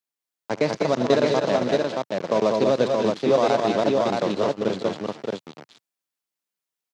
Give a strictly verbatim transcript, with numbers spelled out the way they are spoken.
Aquesta bandera es va perdre, però la seva desolació ha arribat fins als nostres dies.